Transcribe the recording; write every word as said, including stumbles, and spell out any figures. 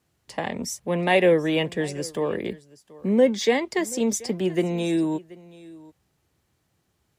times when Mido re-enters the story. Magenta seems to be the new